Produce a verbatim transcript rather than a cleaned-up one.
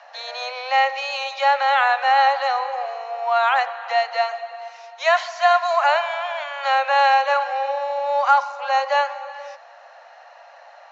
من الذي جمع مالا وعدده يحسب أن ماله أخلده